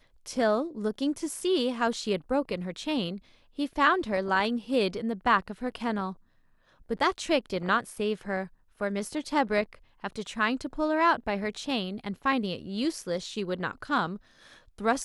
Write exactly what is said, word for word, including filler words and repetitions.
till, looking to see how she had broken her chain, he found her lying hid in the back of her kennel. But that trick did not save her, for Mister Tebrick, after trying to pull her out by her chain and finding it useless she would not come, thrust